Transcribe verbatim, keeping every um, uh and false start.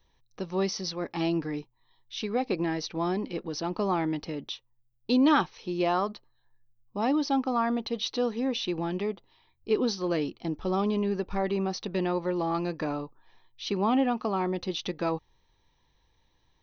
The voices were angry. She recognized one. It was Uncle Armitage. "Enough!" he yelled. Why was Uncle Armitage still here, she wondered. It was late, and Polonia knew the party must have been over long ago. She wanted Uncle Armitage to go.